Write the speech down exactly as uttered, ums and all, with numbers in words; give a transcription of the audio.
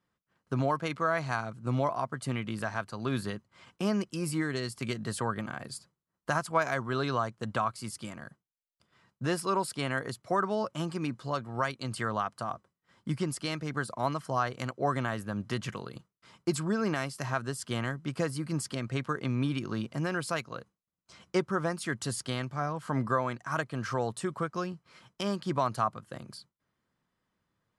The more paper I have, the more opportunities I have to lose it, and the easier it is to get disorganized. That's why I really like the Doxy scanner. This little scanner is portable and can be plugged right into your laptop. You can scan papers on the fly and organize them digitally. It's really nice to have this scanner because you can scan paper immediately and then recycle it. It prevents your to-scan pile from growing out of control too quickly and keep on top of things.